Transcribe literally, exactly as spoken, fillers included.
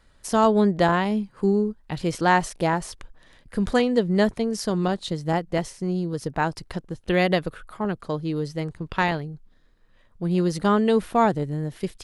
Saw one die who, at his last gasp, complained of nothing so much as that destiny was about to cut the thread of a chronicle he was then compiling, when he was gone no farther than the fifteenth